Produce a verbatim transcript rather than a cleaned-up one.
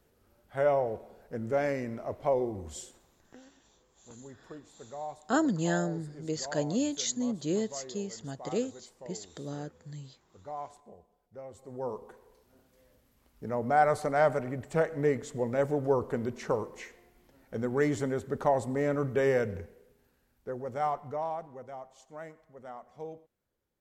Ам-ням, бесконечный детский, смотреть бесплатный. You know, Madison Avenue techniques will never work in the church. And the reason is because men are dead. They're without God, without strength, without hope.